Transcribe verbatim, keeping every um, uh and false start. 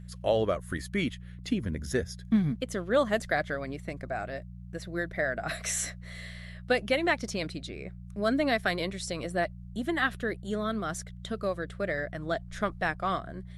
it's all about free speech to even exist. Mm-hmm. It's a real head-scratcher when you think about it, this weird paradox. But getting back to T M T G, one thing I find interesting is that even after Elon Musk took over Twitter and let Trump back on,